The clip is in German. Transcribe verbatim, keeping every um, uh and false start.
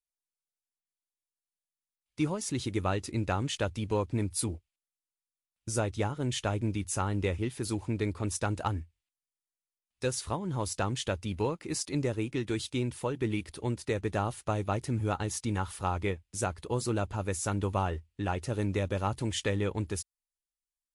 Die häusliche Gewalt in Darmstadt-Dieburg nimmt zu. Seit Jahren steigen die Zahlen der Hilfesuchenden konstant an. Das Frauenhaus Darmstadt-Dieburg ist in der Regel durchgehend voll belegt und der Bedarf bei weitem höher als die Nachfrage, sagt Ursula Paves-Sandoval, Leiterin der Beratungsstelle und des